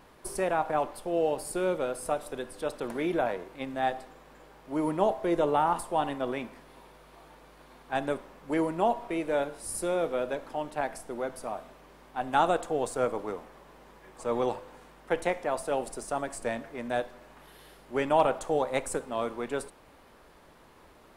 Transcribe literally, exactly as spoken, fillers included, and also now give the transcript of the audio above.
set up our Tor server such that it's just a relay, in that we will not be the last one in the link. And the, we will not be the server that contacts the website. Another Tor server will. So we'll protect ourselves to some extent in that we're not a Tor exit node, we're just